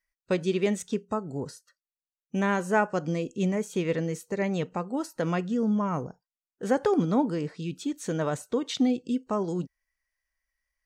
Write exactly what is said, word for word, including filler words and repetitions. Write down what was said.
по-деревенски погост. На западной и на северной стороне погоста могил мало, зато много их ютится на восточной и полудневной.